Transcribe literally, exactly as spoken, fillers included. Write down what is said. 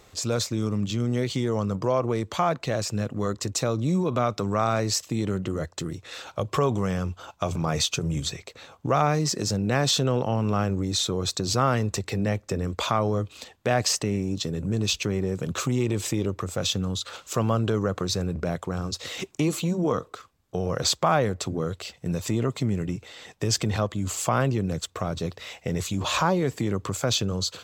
It's Leslie Odom Junior here on the Broadway Podcast Network to tell you about the Rise Theater Directory, a program of Maestro Music. Rise is a national online resource designed to connect and empower backstage and administrative and creative theater professionals from underrepresented backgrounds. If you work or aspire to work in the theater community, this can help you find your next project. And if you hire theater professionals,